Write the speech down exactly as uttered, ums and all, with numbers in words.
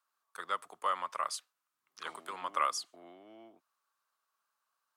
Когда я покупаю матрас. Я купил матрас.